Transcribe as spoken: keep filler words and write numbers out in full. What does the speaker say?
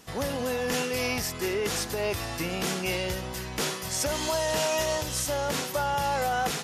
When we're least expecting it, somewhere in some far-off